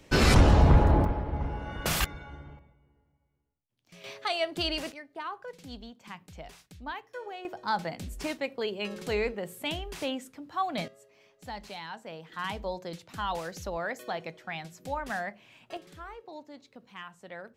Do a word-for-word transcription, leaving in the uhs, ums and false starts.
Hi, I'm Katie with your Galco T V Tech Tip. Microwave ovens typically include the same base components, such as a high voltage power source like a transformer, a high voltage capacitor,